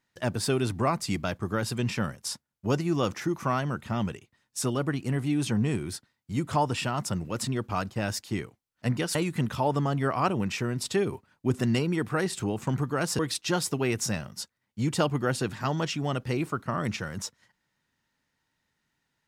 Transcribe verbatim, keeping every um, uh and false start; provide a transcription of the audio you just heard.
This episode is brought to you by Progressive Insurance. Whether you love true crime or comedy, celebrity interviews or news, you call the shots on what's in your podcast queue. And guess how you can call them on your auto insurance too, with the Name Your Price tool from Progressive. It works just the way it sounds. You tell Progressive how much you want to pay for car insurance.